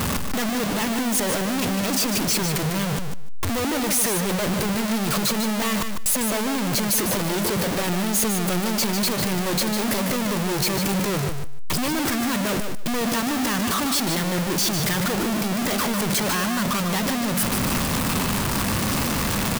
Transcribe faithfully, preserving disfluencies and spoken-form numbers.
đặc biệt đã ghi dấu ấn mạnh mẽ trên thị trường Việt Nam. Với một lịch sử hoạt động từ năm hai nghìn không trăm lẻ ba, sân bóng nằm trong sự quản lý của tập đoàn Mason và nhanh chóng trở thành một trong những cái tên được người chơi tin tưởng. Những năm tháng hoạt động, mười tám mươi tám không chỉ là một địa chỉ cá cược uy tín tại khu vực châu Á mà còn đã thâm nhập